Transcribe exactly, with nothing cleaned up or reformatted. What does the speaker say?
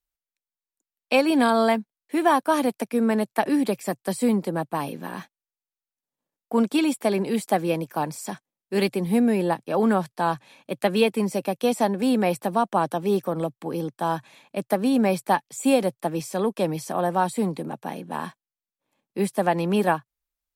Elinalle hyvää kahdeskymmenesyhdeksäs syntymäpäivää. Kun kilistelin ystävieni kanssa, yritin hymyillä ja unohtaa, että vietin sekä kesän viimeistä vapaata viikonloppuiltaa, että viimeistä siedettävissä lukemissa olevaa syntymäpäivää. Ystäväni Mira